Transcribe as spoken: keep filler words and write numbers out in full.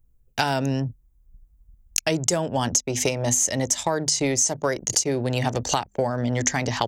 um, I don't want to be famous, and it's hard to separate the two when you have a platform and you're trying to help